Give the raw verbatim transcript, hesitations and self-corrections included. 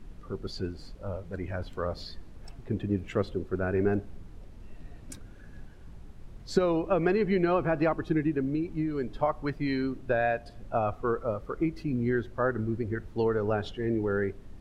purposes uh, that he has for us. Continue to trust him for that. Amen. So uh, many of you know I've had the opportunity to meet you and talk with you that uh, for uh, for eighteen years prior to moving here to Florida last January,